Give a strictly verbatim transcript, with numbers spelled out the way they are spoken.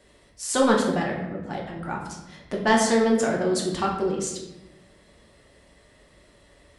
So much the better, replied Pencroft. The best servants are those who talk the least.